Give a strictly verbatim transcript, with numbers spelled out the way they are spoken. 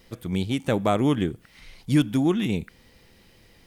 Me irrita o barulho. E o Dully